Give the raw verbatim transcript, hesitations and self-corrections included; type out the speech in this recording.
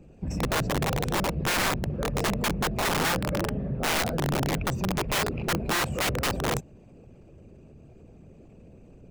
si pasa de la zona sin competir al movimiento sindical, porque eso es